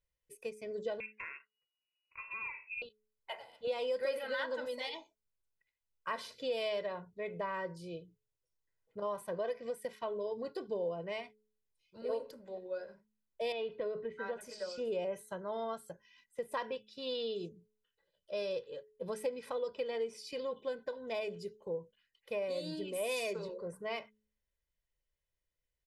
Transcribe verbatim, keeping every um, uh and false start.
esquecendo de avisar. E aí eu tô Grey's ligando, Anatomy, né? Acho que era, verdade. Nossa, agora que você falou, muito boa, né? Muito eu, boa. É, então eu preciso assistir essa. Nossa, você sabe que é, você me falou que ele era estilo Plantão Médico, que é de Isso. médicos, né?